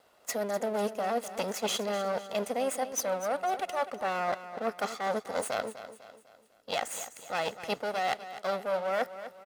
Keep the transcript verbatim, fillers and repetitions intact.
to another week of Things You Should Know. In today's episode, we're going to talk about workaholism. Yes, right, people that overwork